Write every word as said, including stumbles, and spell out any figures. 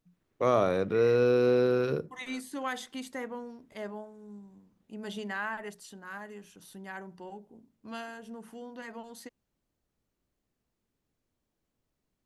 Pá, era. Por isso, eu acho que isto é bom, é bom imaginar estes cenários, sonhar um pouco, mas no fundo é bom ser.